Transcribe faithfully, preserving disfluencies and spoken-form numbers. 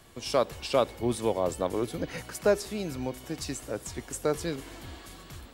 Շատ շատ հուզվող ազնվորություն է։ Կստացվի ինձ մոտ, թե չի ստացվի, կստացվի